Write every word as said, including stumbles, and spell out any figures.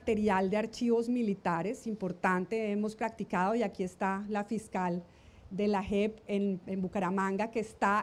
material de archivos militares importante. Hemos practicado, y aquí está la fiscal de la J E P en, en Bucaramanga, que está